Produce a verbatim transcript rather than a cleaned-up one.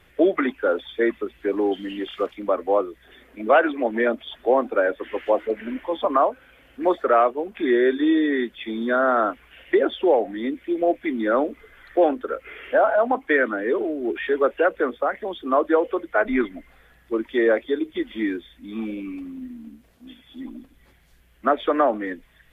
públicas feitas pelo ministro Joaquim Barbosa em vários momentos contra essa proposta constitucional mostravam que ele tinha pessoalmente uma opinião contra. É, é uma pena, eu chego até a pensar que é um sinal de autoritarismo, porque aquele que diz em, em, nacionalmente